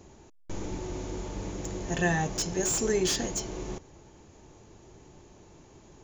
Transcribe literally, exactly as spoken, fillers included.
рад тебя слышать